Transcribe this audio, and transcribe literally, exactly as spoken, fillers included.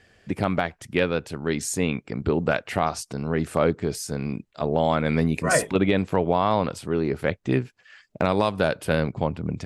to come back together to resync and build that trust and refocus and align, and then you can right. split again for a while, and it's really effective. And I love that term, quantum